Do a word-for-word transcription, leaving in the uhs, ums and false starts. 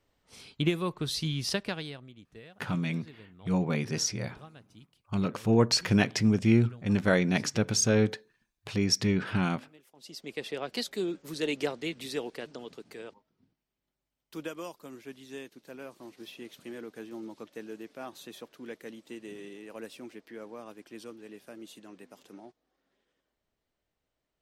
Il évoque aussi sa carrière militaire. Coming your way this year. I look forward to connecting with you in the very next episode. Please do have. Francis Mekachera, qu'est-ce que vous allez garder du zéro quatre dans votre cœur? Tout d'abord, comme je disais tout à l'heure quand je me suis exprimé à l'occasion de mon cocktail de départ, c'est surtout la qualité des relations que j'ai pu avoir avec les hommes et les femmes ici dans le département.